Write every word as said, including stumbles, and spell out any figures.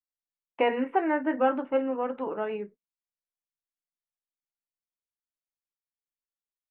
كان لسه منزل برضو فيلم برضو قريب.